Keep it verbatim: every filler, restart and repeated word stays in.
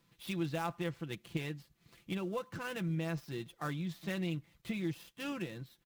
She was out there for the kids. You know, what kind of message are you sending to your students